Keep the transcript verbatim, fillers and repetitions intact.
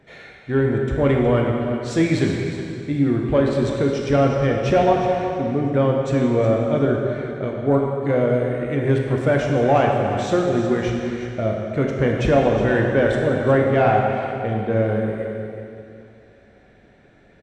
During the twenty-one season, he replaced his coach John Pancella, who moved on to uh, other uh, work uh, in his professional life. And we certainly wish uh, Coach Pancella the very best. What a great guy. And uh,